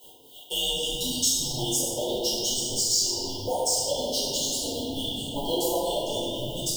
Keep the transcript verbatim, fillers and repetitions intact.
And these two ways that other churches necessarily want. Other churches typically will go from that